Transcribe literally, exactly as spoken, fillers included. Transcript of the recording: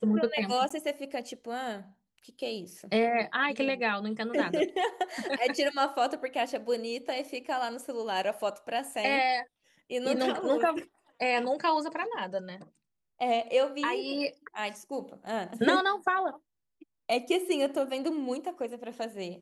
Por muito um tempo. negócio e você fica tipo, ah, o que que é isso? É, ai, que legal, não entendo nada. Aí tira uma foto porque acha bonita e fica lá no celular a foto pra sempre É, e e nunca nunca, usa. nunca, é, nunca usa pra nada, né? É, eu vi. Aí, Ai, desculpa. Ah. não, não fala. É que assim, eu tô vendo muita coisa pra fazer.